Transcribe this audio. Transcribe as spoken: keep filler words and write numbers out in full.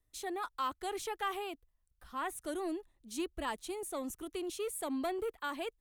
क्षण आकर्षक आहेत, खास करून जी प्राचीन संस्कृतींशी संबंधित आहेत.